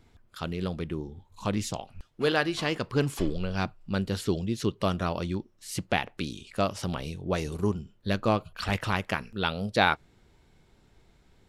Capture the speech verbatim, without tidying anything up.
คราวนี้ลองไปดูข้อที่สองเวลาที่ใช้กับเพื่อนฝูงนะครับมันจะสูงที่สุดตอนเราอายุสิบแปดปีก็สมัยวัยรุ่นแล้วก็คล้ายๆกันหลังจาก